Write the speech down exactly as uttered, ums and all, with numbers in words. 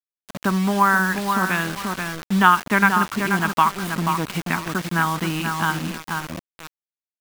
the more, the more sort of sort of not they're not, not going to put you in a box when you go take that personality um, um,